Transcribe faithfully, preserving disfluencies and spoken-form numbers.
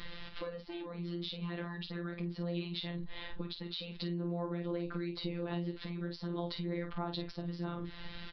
For the same reason she had urged their reconciliation, which the chieftain the more readily agreed to, as it favored some ulterior projects of his own.